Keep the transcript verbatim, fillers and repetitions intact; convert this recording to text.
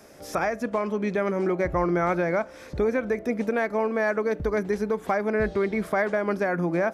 शायद से पाँच सौ बीस डायमंड हम लोग के अकाउंट में आ जाएगा। तो सर देखते हैं कितना अकाउंट में ऐड हो गया। तो कैसे देख सकते हो five hundred twenty five diamond से ऐड हो गया।